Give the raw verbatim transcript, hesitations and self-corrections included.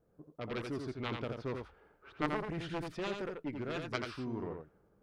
Обратился к нам Торцов, что вы пришли в театр играть большую роль.